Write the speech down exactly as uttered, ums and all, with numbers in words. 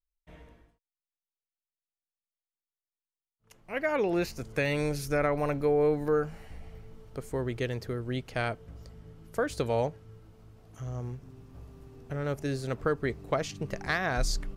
I got a list of things that I want to go over before we get into a recap. First of all, um, I don't know if this is an appropriate question to ask,